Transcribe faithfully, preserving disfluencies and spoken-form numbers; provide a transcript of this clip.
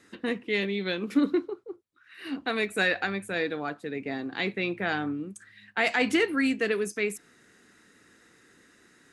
I can't even. I'm excited. I'm excited to watch it again. I think um, I, I did read that it was based